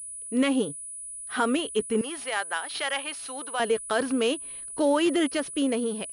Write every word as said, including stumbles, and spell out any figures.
نہیں! ہمیں اتنی زیادہ شرح سود والے قرض میں کوئی دلچسپی نہیں ہے۔